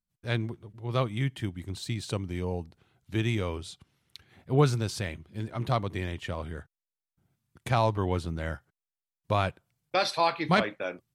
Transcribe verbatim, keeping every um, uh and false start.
and w- without YouTube, you can see some of the old videos. It wasn't the same. I'm talking about the N H L here. The caliber wasn't there. But best hockey my, fight then.